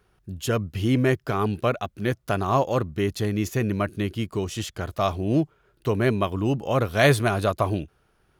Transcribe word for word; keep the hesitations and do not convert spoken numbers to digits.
جب بھی میں کام پر اپنے تناؤ اور بے چینی سے نمٹنے کی کوشش کرتا ہوں تو میں مغلوب اور غیظ میں آ جاتا ہوں۔